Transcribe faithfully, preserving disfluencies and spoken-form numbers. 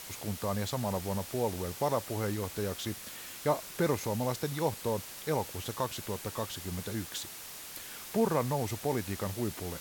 eduskuntaan ja samana vuonna puolueen varapuheenjohtajaksi ja perussuomalaisten johtoon elokuussa kaksituhattakaksikymmentäyksi. Purran nousu politiikan huipulle